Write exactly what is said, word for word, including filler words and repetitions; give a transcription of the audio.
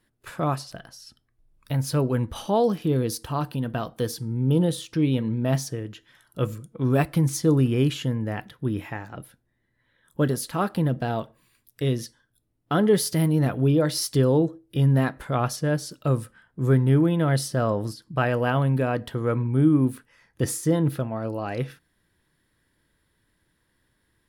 process. And so when Paul here is talking about this ministry and message of reconciliation that we have, what it's talking about is understanding that we are still in that process of renewing ourselves by allowing God to remove the sin from our life.